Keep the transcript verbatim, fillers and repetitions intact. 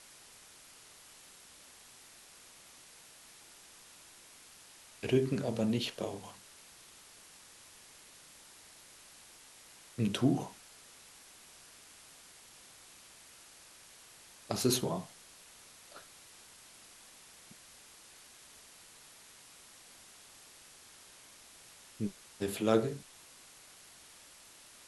Rücken, aber nicht Bauch. Ein Tuch? Accessoire? Eine Flagge?